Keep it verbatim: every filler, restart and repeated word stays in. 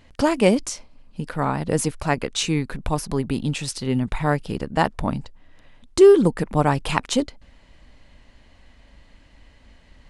"Claggett," he cried, as if Claggett Chew could possibly be interested in a parakeet at that point, "do look at what I captured."